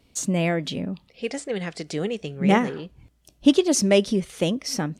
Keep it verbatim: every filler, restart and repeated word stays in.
snared you. He doesn't even have to do anything, really. No. He can just make you think something.